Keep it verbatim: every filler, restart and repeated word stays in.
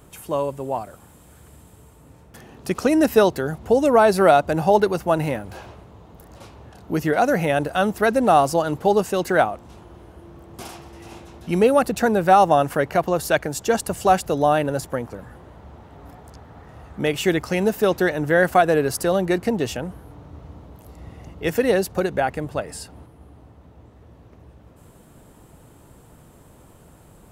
flow of the water. To clean the filter, pull the riser up and hold it with one hand. With your other hand, unthread the nozzle and pull the filter out. You may want to turn the valve on for a couple of seconds just to flush the line in the sprinkler. Make sure to clean the filter and verify that it is still in good condition. If it is, put it back in place.